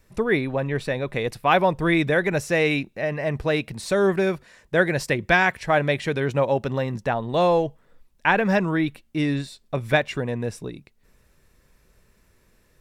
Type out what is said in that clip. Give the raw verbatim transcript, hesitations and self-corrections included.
three, when you're saying, okay, it's five on three, they're going to say and, and play conservative. They're going to stay back, try to make sure there's no open lanes down low. Adam Henrique is a veteran in this league.